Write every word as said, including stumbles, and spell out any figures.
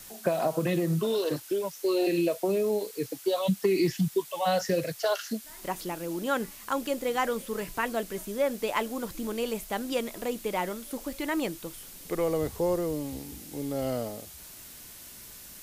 a poner en duda el triunfo del apruebo, efectivamente es un punto más hacia el rechazo. Tras la reunión, aunque entregaron su respaldo al presidente, algunos timoneles también reiteraron sus cuestionamientos. Pero a lo mejor una